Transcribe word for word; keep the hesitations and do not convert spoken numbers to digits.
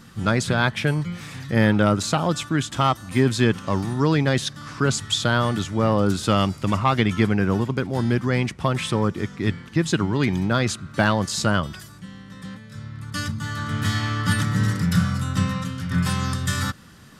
Nice action. And uh, the solid spruce top gives it a really nice crisp sound, as well as um, the mahogany giving it a little bit more mid-range punch, so it, it, it gives it a really nice balanced sound.